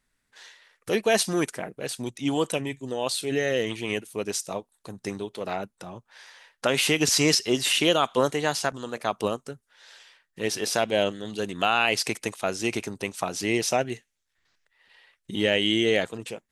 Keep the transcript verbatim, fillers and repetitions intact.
Então ele conhece muito, cara, conhece muito. E o outro amigo nosso, ele é engenheiro florestal, quando tem doutorado e tal. Então ele chega assim, eles eles cheiram a planta e já sabe o nome daquela planta. Eles, eles sabem o nome dos animais, o que que tem que fazer, o que que não tem que fazer, sabe? E aí, é, quando a gente